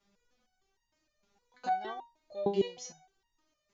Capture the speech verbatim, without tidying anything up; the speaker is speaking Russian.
канал Ко Геймса.